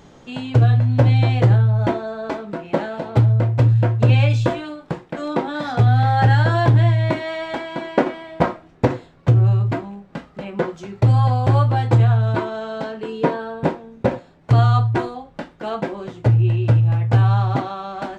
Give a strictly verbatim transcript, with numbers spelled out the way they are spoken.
जीवन मेरा मेरा यीशु तुम्हारा है। प्रभु ने मुझको बचा लिया, पापों का बोझ भी हटा